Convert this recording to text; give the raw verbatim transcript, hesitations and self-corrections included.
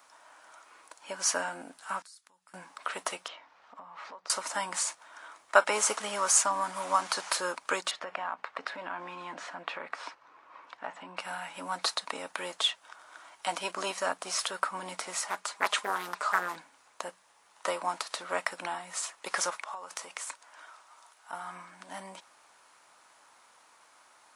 He was an outspoken critic of lots of things. But basically he was someone who wanted to bridge the gap between Armenians and Turks. I think uh, he wanted to be a bridge. And he believed that these two communities had much more in common that they wanted to recognize because of politics. Um, and